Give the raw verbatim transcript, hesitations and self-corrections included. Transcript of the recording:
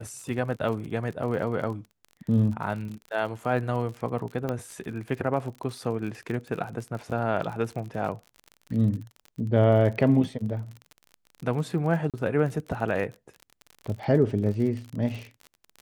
بس جامد قوي، جامد قوي قوي قوي. امم عن مفاعل نووي انفجر وكده، بس الفكرة بقى في القصة والسكريبت، الأحداث نفسها، الأحداث ممتعة أوي. امم ده كام موسم ده؟ ده موسم واحد وتقريبا ست حلقات. طب حلو، في اللذيذ، ماشي.